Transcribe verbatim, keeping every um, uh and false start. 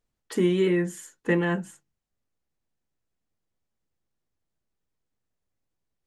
Sí, es tenaz.